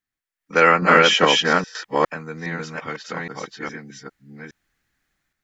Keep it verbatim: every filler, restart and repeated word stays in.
There are no shops, and the nearest post office is in